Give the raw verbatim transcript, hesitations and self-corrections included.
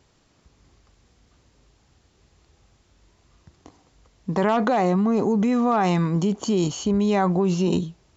дорогая мы убиваем детей семья гузей